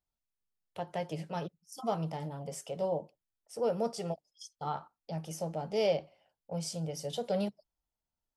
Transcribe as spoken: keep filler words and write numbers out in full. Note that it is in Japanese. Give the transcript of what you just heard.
パッタイっていう、まあ、焼きそばみたいなんですけど、すごいもちもちした焼きそばで美味しいんですよ。ちょっと日